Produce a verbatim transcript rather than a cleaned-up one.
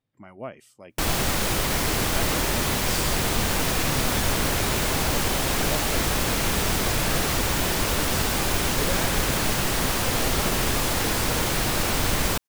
my wife. Like,